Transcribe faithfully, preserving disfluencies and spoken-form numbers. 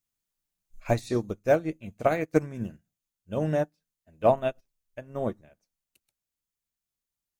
Hy sil betelje yn trije terminen: no net en dan net en noait net.